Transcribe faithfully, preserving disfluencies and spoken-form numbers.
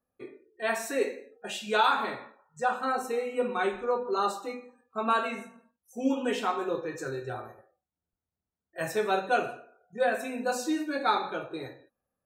ऐसे अशिया हैं जहां से ये माइक्रोप्लास्टिक हमारी खून में शामिल होते चले जा रहे हैं। ऐसे वर्कर जो ऐसी इंडस्ट्रीज में काम करते हैं